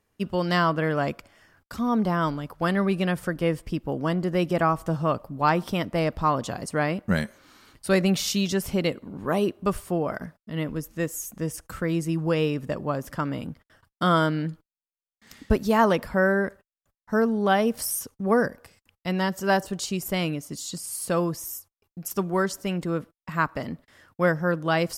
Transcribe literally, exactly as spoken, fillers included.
people now that are like, calm down. Like, when are we going to forgive people? When do they get off the hook? Why can't they apologize? Right. Right. So I think she just hit it right before, and it was this this crazy wave that was coming. Um, but yeah, like her her life's work, and that's that's what she's saying is it's just so it's the worst thing to have happen, where her life's